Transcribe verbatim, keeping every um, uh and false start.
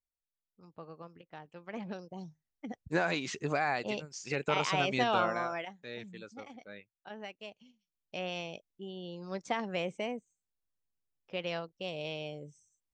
Un poco complicada tu pregunta. No, y s- ah, tiene Eh, un cierto a, a eso razonamiento, vamos, ¿verdad? ¿verdad? Sí, filosófico ahí. O sea que, eh, y muchas veces creo que es.